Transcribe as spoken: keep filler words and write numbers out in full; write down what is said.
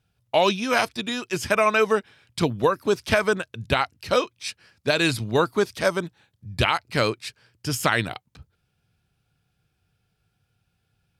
All you have to do is head on over to work with kevin dot coach. That is work with kevin dot coach to sign up.